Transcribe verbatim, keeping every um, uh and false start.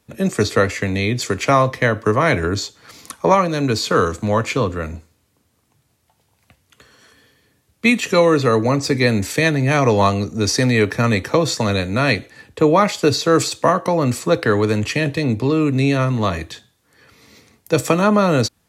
infrastructure needs for child care providers, allowing them to serve more children. Beachgoers are once again fanning out along the San Diego County coastline at night to watch the surf sparkle and flicker with enchanting blue neon light. The phenomenon is